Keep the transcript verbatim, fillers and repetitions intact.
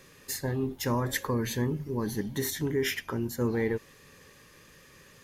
His son George Curzon was a distinguished Conservative.